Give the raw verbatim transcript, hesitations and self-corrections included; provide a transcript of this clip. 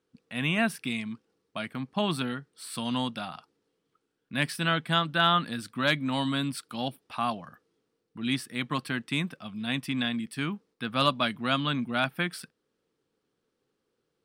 N E S game by composer Sono Da. Next in our countdown is Greg Norman's Golf Power. Released April thirteenth of nineteen ninety-two, developed by Gremlin Graphics.